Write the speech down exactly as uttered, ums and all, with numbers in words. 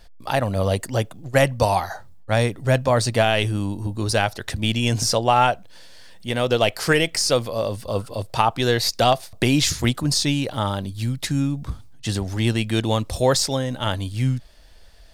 I don't know, like like Red Bar, right? Red Bar's a guy who who goes after comedians a lot. You know, they're like critics of of of, of popular stuff. Beige Frequency on YouTube, which is a really good one. Porcelain on YouTube.